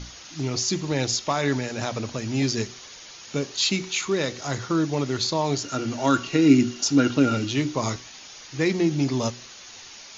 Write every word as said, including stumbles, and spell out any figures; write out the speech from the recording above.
you know, Superman, Spider-Man happen to play music. But Cheap Trick, I heard one of their songs at an arcade, somebody playing on a jukebox. They made me love it.